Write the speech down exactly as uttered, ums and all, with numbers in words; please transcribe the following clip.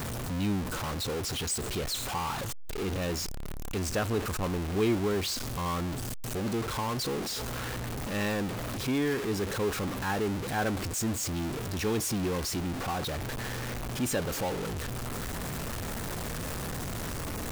new consoles such as the P S five. It has is definitely performing way worse on older consoles. And here is a quote from Adam, Adam Kaczynski, the joint C E O of C D Projekt. He said the following: